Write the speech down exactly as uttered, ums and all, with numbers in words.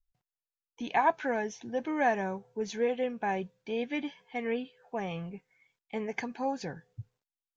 The opera's libretto was written by David Henry Hwang and the composer.